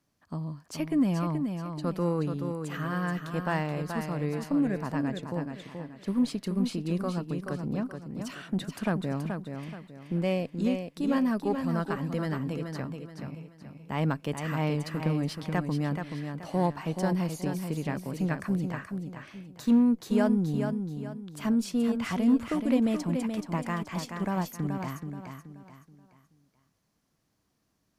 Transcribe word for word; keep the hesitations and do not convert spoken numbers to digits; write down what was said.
어, 최근에요. 어, 최근에요. 저도, 저도 이 자아 개발 소설을 소설을 선물을 받아가지고, 받아가지고 조금씩 조금씩 읽어가고 있거든요. 있거든요. 참 좋더라고요. 참 좋더라고요. 근데 읽기만 하고 변화가 안 되면 안 되겠죠. 안 되겠죠. 나에 맞게 잘, 잘 적용을 시키다 보면, 보면 더 발전할 수 있으리라고 생각합니다. 김기현님, 잠시 다른 프로그램에 정착했다가 다시 돌아왔습니다.